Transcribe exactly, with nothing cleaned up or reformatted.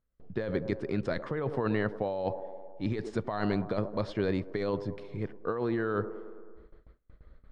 Devitt gets the inside cradle for a near fall. He hits the fireman gutbuster that he failed to hit earlier.